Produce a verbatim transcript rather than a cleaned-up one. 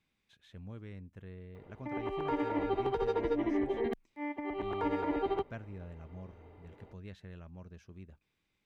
se mueve entre la contradicción entre la obediencia de los dioses y la pérdida del amor, del que podía ser el amor de su vida.